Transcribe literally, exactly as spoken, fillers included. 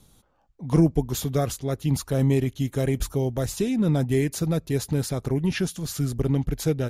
Группа государств Латинской Америки и Карибского бассейна надеется на тесное сотрудничество с избранным председателем.